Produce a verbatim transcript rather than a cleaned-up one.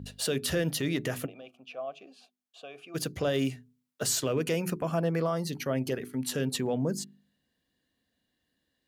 So turn two, you're definitely making charges. So if you were to play a slower game for behind enemy lines and try and get it from turn two onwards,